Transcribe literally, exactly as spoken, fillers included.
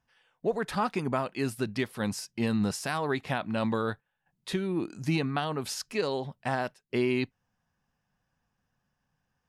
What we're talking about is the difference in the salary cap number to the amount of skill at a